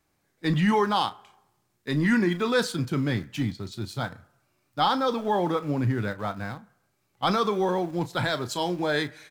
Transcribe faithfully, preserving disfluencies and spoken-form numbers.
and you are not. And you need to listen to me, Jesus is saying. Now, I know the world doesn't want to hear that right now. I know the world wants to have its own way.